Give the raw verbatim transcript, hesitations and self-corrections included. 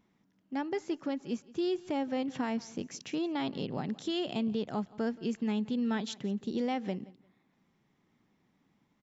Number sequence is T seven five six three nine eight one K and date of birth is nineteen March twenty eleven.